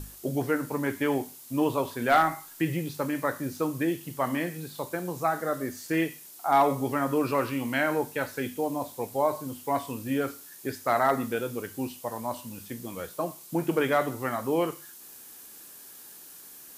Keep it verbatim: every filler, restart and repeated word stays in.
O governo prometeu nos auxiliar, pedimos também para aquisição de equipamentos e só temos a agradecer ao governador Jorginho Melo, que aceitou a nossa proposta e nos próximos dias estará liberando recursos para o nosso município de Andrés. Então, muito obrigado, governador.